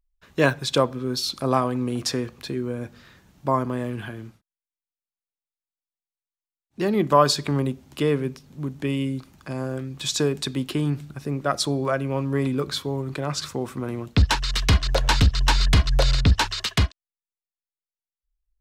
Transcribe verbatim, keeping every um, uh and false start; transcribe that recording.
Yeah, this job was allowing me to, to uh, buy my own home. The only advice I can really give it would be um, just to, to be keen. I think that's all anyone really looks for and can ask for from anyone.